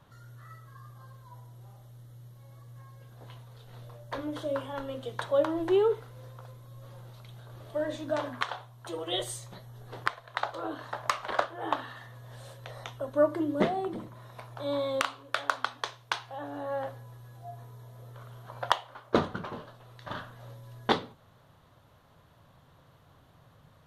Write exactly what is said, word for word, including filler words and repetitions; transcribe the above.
I'm going to show you how to make a toy review. First, you gotta do this. A broken leg and uh, uh,